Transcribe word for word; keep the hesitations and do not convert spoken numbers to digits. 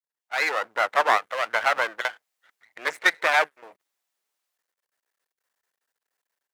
أيوه، ده طبعًا، طبعًا ده هبل ده، الناس تجتهد